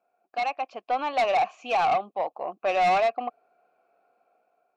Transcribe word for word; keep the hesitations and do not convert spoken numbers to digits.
cara cachetona le agraciaba un poco, pero ahora como